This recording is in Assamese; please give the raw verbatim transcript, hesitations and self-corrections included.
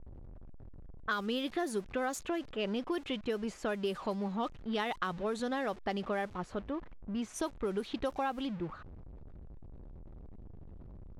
আমেৰিকা যুক্তৰাষ্ট্ৰই কেনেকৈ তৃতীয় বিশ্বৰ দেশসমূহক ইয়াৰ আৱৰ্জনা ৰপ্তানি কৰাৰ পাছতো বিশ্বক প্ৰদূষিত কৰা বুলি দোষ